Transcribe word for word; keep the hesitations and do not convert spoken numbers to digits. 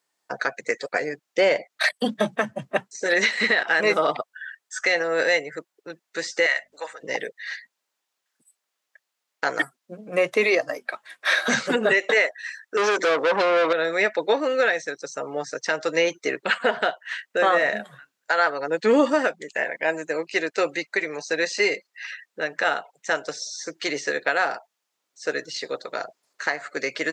かけてとか言って、それで、あね、の、机の上にフップしてごふん寝る。かな。寝てるやないか。寝て、そうするとごふんごぐらい、やっぱごふんぐらいするとさ、もうさ、ちゃんと寝入ってるから、それで、アラームが鳴って、うわーみたいな感じで起きるとびっくりもするし、なんか、ちゃんとスッキリするから、それで仕事が回復できるっ